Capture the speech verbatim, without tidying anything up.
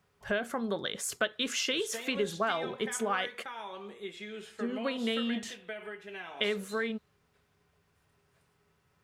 her from the list, but if she's Stainless fit as well, it's like, column is used for do we need beverage analysis. every